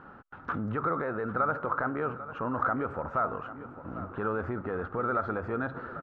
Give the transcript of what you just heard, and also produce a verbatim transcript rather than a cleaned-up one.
Yo creo que de entrada estos cambios son unos cambios forzados. Quiero decir que después de las elecciones